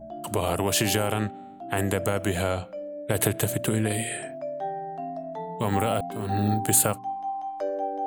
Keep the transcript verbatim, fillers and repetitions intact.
أخبار وشجارا عند بابها لا تلتفت إليه، وامرأة بساق